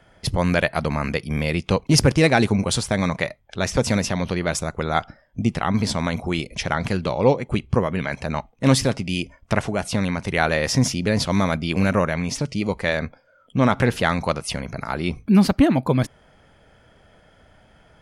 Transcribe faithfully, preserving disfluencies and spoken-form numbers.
rispondere a domande in merito. Gli esperti legali comunque sostengono che la situazione sia molto diversa da quella di Trump, insomma, in cui c'era anche il dolo, e qui probabilmente no. E non si tratti di trafugazione di materiale sensibile, insomma, ma di un errore amministrativo che non apre il fianco ad azioni penali. Non sappiamo come